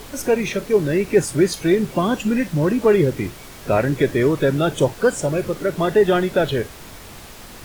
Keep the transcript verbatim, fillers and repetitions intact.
કરી શક્યો નહીં કે સ્વિસ ટ્રેન પાંચ મિનિટ મોડી પડી હતી, કારણ કે તેઓ તેમના ચોક્કસ સમયપત્રક માટે જાણીતા છે.